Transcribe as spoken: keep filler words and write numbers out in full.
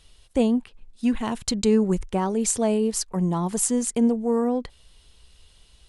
think you have to do with galley slaves or novices in the world?